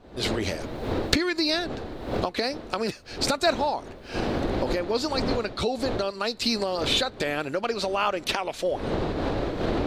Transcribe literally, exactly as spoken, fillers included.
this rehab. Period. The end. Okay? I mean, it's not that hard. Okay? It wasn't like they were in a COVID nineteen uh, shutdown and nobody was allowed in California.